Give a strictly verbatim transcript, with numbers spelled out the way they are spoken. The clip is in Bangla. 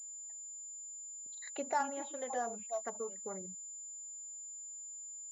কিন্তু আমি আসলে এটা সাপোর্ট করি।